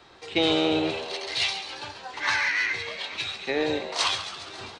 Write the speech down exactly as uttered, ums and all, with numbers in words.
King. Okay.